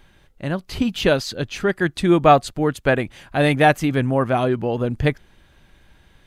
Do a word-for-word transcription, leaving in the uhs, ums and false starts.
and he'll teach us a trick or two about sports betting. I think that's even more valuable than pick.